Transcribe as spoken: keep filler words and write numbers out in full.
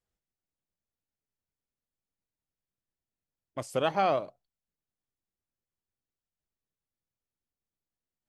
ما الصراحة